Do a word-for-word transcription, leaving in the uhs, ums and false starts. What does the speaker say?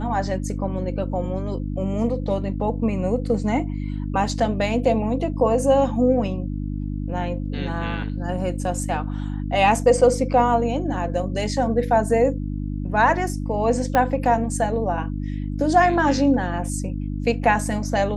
a gente se comunica com o mundo, o mundo todo em poucos minutos, né? Mas também tem muita coisa ruim na, uhum. na, na rede social. É, as pessoas ficam alienadas, deixam de fazer várias coisas para ficar no celular. Tu já imaginasse ficar sem o celular